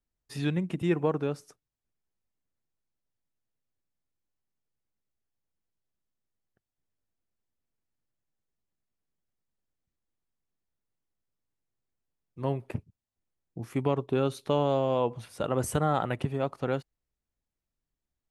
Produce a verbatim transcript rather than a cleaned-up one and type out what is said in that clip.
سيزونين كتير برضه يا اسطى. ممكن. وفي برضه يا اسطى مسلسل، انا بس انا انا كيفي اكتر يا اسطى.